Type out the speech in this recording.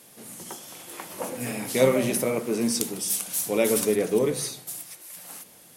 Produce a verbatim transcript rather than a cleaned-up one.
Quero registrar a presença dos colegas vereadores.